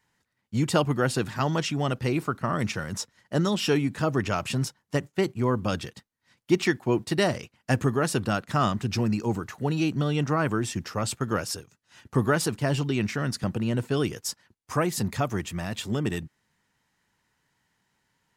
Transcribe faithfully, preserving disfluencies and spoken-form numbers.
You tell Progressive how much you want to pay for car insurance, and they'll show you coverage options that fit your budget. Get your quote today at Progressive dot com to join the over twenty-eight million drivers who trust Progressive. Progressive Casualty Insurance Company and Affiliates. Price and coverage match limited.